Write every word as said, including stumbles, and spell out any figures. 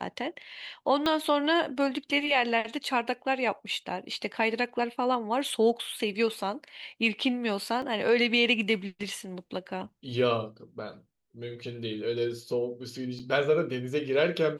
zaten. Ondan sonra böldükleri yerlerde çardaklar yapmışlar. İşte kaydıraklar falan var. Soğuk su seviyorsan, irkinmiyorsan hani öyle bir yere gidebilirsin mutlaka. Yok ben mümkün değil. Öyle soğuk bir suyun iç- Ben zaten denize girerken